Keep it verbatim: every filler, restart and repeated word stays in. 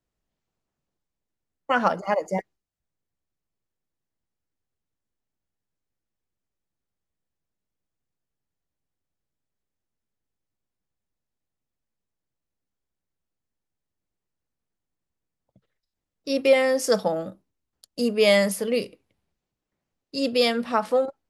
大好家的家。一边是红，一边是绿，一边怕风，